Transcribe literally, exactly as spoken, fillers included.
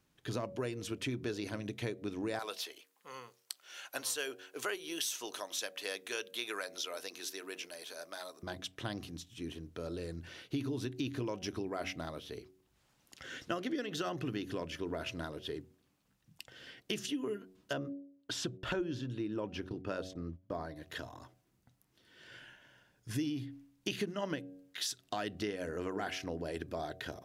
because our brains were too busy having to cope with reality. Mm. And so a very useful concept here, Gerd Gigerenzer, I think, is the originator, a man at the Max Planck Institute in Berlin. He calls it ecological rationality. Now, I'll give you an example of ecological rationality. If you were um, a supposedly logical person buying a car, the economics idea of a rational way to buy a car